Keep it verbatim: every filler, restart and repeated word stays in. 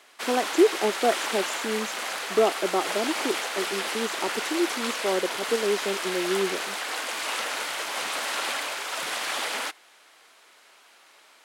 Collective efforts have since brought about benefits and increased opportunities for the population in the region.